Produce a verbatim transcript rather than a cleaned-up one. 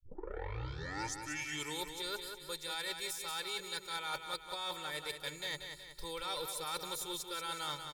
Europe च बजारे दी सारी नकारात्मक भावनाएं दे कन्नै थोड़ा उत्साह महसूस कराना।